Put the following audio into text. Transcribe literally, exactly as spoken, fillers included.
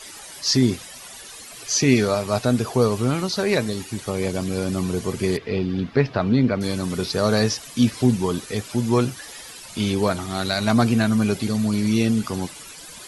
Sí, sí, ba- bastante juego, pero no sabía que el FIFA había cambiado de nombre, porque el PES también cambió de nombre, o sea, ahora es eFootball, es fútbol, y bueno, a la, la máquina no me lo tiró muy bien, como